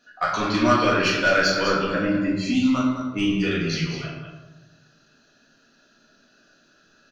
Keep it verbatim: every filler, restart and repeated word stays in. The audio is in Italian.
Ha continuato a recitare sporadicamente in film e in televisione.